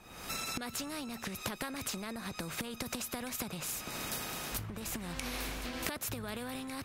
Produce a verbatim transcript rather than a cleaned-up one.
間違いなく高町菜の葉とフェイト・テスタロッサです。ですがかつて我々が会っ